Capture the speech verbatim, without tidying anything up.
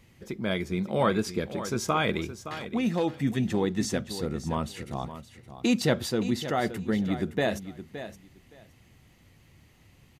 Magazine or the Skeptic Society. We hope you've enjoyed this episode of Monster Talk. Each episode we strive to bring you the best